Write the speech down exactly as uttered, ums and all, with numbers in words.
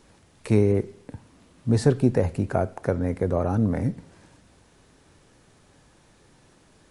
कि मिस्र की तहकीकात करने के दौरान में